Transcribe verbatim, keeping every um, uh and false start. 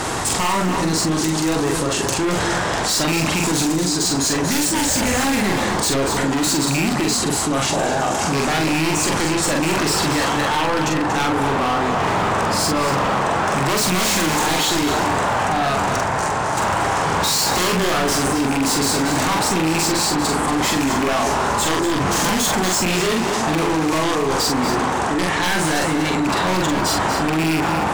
Pollen is no big deal, they flush it through. Some people's immune system says, this has to get out of here. So it produces mucus to flush that out. The body needs to produce that mucus to get the allergen out of the body. So this mushroom actually uh, stabilizes the immune system and helps the immune system to function well. So it will boost what's needed and it will lower what's needed. And it has that innate intelligence. When you